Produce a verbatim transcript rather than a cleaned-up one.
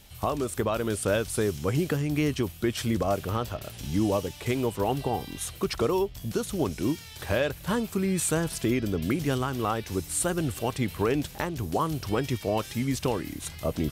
हम इसके बारे में सैफ से वही कहेंगे जो पिछली बार कहा था, you are the king of rom coms, कुछ करो, दिस वन टू। खैर, thankfully Saif stayed in the media limelight with seven forty print and one twenty-four T V stories. अपनी